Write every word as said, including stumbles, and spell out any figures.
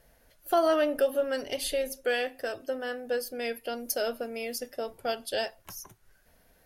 Following Government Issues break-up, the members moved on to other musical projects.